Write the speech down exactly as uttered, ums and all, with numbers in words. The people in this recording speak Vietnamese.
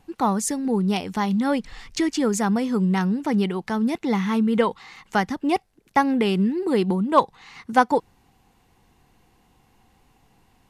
có sương mù nhẹ vài nơi, trưa chiều giảm mây hửng nắng và nhiệt độ cao nhất là hai mươi độ và thấp nhất tăng đến mười bốn độ. Và cụm